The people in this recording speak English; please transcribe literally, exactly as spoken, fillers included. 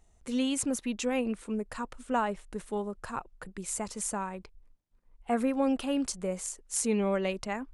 The lees must be drained from the cup of life before the cup could be set aside. Everyone came to this, sooner or later.